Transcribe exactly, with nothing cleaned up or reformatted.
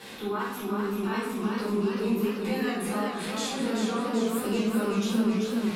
Sytuacja, sytuacja, sytuacja, sytuacja, sytuacja, sytuacja, sytuacja, sytuacja, sytuacja,